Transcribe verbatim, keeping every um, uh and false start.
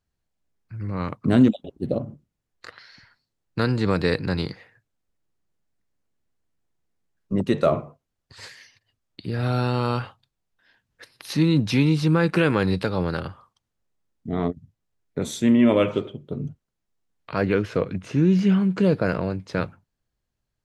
まあ、何時までやってた？何時まで何寝てた？いやー、普通にじゅうにじまえくらいまで寝たかもな。ああ。睡眠は割と取ったんだ。あ、いや、嘘。じゅうじはんくらいかな、ワンチャン。